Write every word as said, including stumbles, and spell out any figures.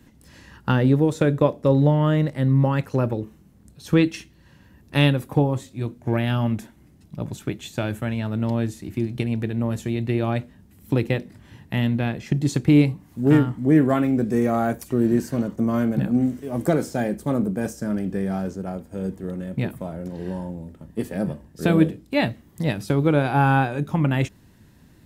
Uh, you've also got the line and mic level switch, and of course your ground level switch. So for any other noise, if you're getting a bit of noise through your D I, flick it and uh, it should disappear. We're, uh, we're running the D I through this one at the moment, yeah. and I've got to say it's one of the best sounding D Is that I've heard through an amplifier yeah. in a long, long time, if ever. Really. So we'd, yeah, yeah. So we've got a, uh, a combination.